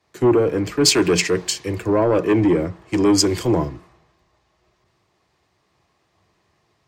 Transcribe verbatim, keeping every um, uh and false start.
Kuta and Thrissur district in Kerala, India. He lives in Kollam.